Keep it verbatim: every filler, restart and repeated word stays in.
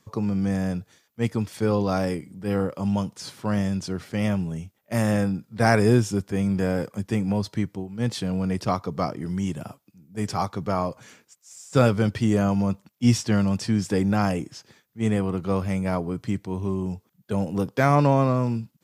welcome them in, make them feel like they're amongst friends or family. And that is the thing that I think most people mention when they talk about your meetup. They talk about seven p.m. on Eastern on Tuesday nights, being able to go hang out with people who don't look down on them,